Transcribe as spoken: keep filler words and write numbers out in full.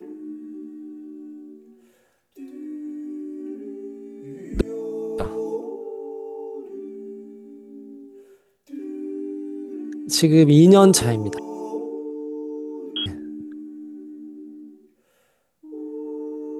지금 이 년 차입니다.